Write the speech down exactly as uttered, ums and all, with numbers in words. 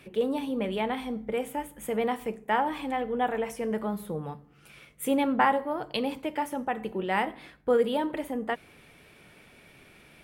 Pequeñas y medianas empresas se ven afectadas en alguna relación de consumo. Sin embargo, en este caso en particular, podrían presentar